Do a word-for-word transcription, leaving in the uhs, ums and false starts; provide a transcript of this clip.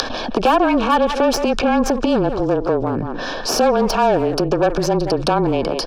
The gathering had at first the appearance of being a political one, so entirely did the representative dominate it.